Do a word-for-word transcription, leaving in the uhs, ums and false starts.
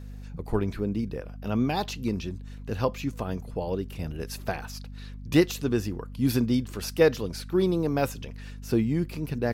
according to Indeed data, and a matching engine that helps you find quality candidates fast. Ditch the busy work. Use Indeed for scheduling, screening, and messaging so you can connect